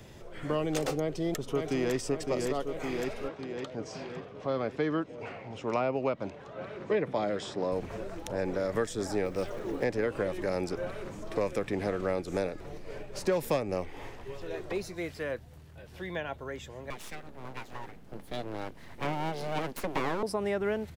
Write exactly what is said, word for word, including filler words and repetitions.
Browning nineteen nineteen. Just with the A six butt stock. It's probably my favorite, most reliable weapon. Rate of fire is slow, and uh, versus you know the anti-aircraft guns at twelve, thirteen hundred rounds a minute. Still fun though. So that basically it's a, a three-man operation. One guy shot it, one guy's loading. And uh, there's two barrels on the other end.